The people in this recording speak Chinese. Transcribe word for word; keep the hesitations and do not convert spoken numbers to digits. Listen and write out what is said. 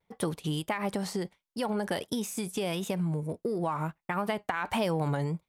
主题大概就是用那个异世界的一些魔物啊，然后再搭配我们